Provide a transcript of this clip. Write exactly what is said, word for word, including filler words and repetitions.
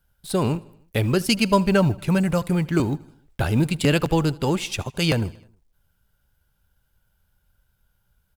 So, ఎంబసీకి పంపిన ముఖ్యమైన డాక్యుమెంట్లు టైలుకి చేరకపోవడంతో షాకయ్యాను.